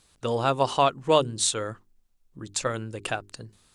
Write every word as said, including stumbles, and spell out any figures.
"They'll have a hot run, sir," returned the captain.